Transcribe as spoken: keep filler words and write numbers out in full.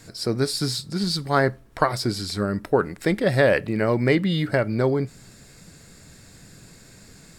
So this is this is why processes are important. Think ahead. You know, maybe you have no in-